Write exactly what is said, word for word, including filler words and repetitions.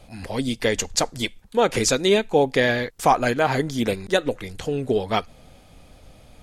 唔可以繼續執業。咁啊，其實呢一個嘅法例咧喺二零一六年通過噶。